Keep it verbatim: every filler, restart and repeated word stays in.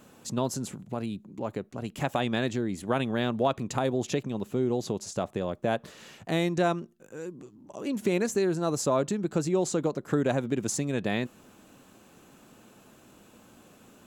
It's nonsense, bloody like a bloody cafe manager. He's running around, wiping tables, checking on the food, all sorts of stuff there like that. And um, in fairness, there is another side to him because he also got the crew to have a bit of a sing and a dance.